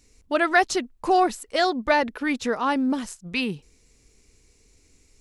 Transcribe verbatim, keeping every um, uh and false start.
What a wretched, coarse, ill-bred creature I must be!